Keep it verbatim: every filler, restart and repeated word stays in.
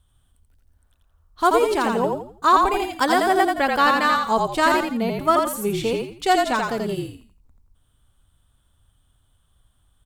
હવે ચાલો આપણે અલગ અલગ પ્રકારના ઔપચારિક નેટવર્ક્સ વિશે ચર્ચા કરીએ.